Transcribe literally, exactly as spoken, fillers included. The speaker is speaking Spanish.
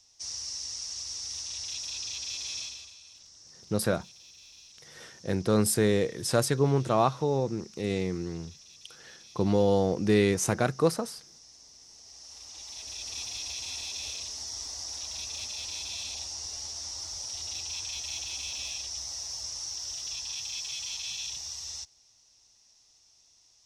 No se da. Entonces se hace como un trabajo em, como de sacar cosas.